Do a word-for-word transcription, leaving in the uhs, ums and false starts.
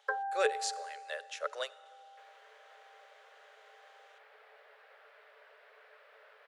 Good, exclaimed Ned, chuckling.